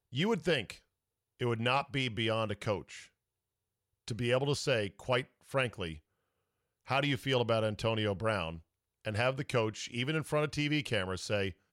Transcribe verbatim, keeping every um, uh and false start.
You would think it would not be beyond a coach to be able to say, quite frankly, how do you feel about Antonio Brown? And have the coach, even in front of T V cameras, say,